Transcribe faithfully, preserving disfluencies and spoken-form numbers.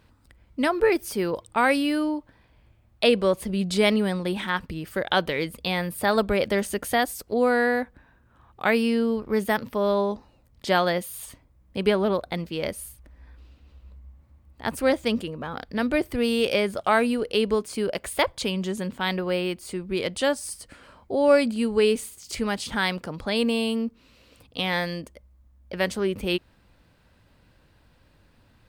Number two, are you able to be genuinely happy for others and celebrate their success, or are you resentful, jealous, maybe a little envious? That's worth thinking about. Number three is, are you able to accept changes and find a way to readjust, or do you waste too much time complaining and eventually take